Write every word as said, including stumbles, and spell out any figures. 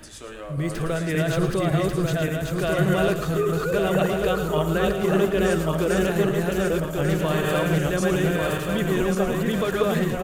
मी थोडा निराश होतो आहे कारण मला खरंच काम ऑनलाईन पूर्ण करायला करायला आणि मी पडलो आहे.